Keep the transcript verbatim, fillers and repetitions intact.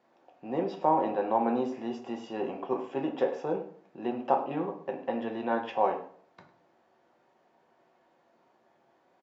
Names found in the nominees' list this year include Philip Jackson, Lui Tuck Yew and Angelina Choy.